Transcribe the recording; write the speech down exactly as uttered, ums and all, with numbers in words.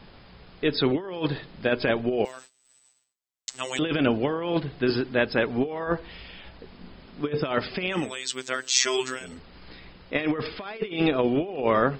It's a world that's at war. And we live in a world that's at war with our families, with our children. And we're fighting a war